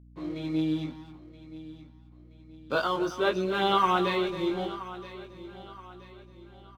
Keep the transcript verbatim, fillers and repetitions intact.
فأرسلنا عليهم